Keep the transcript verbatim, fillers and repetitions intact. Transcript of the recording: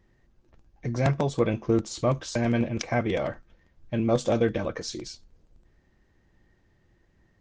Examples would include smoked salmon and caviar, and most other delicacies.